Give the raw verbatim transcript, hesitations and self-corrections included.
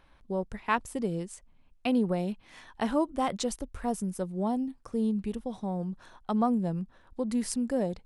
Well, perhaps it is. Anyway, I hope that just the presence of one clean, beautiful home among them will do some good.